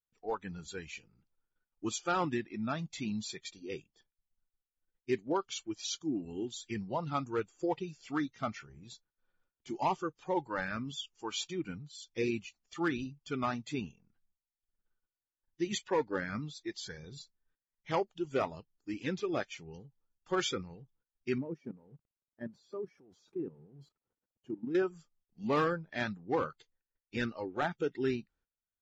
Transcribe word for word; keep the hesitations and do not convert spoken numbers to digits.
organization was founded in nineteen sixty-eight. It works with schools in one hundred forty-three countries to offer programs for students aged three to nineteen. These programs, it says, help develop the intellectual, personal, emotional, and social skills to live, learn, and work in a rapidly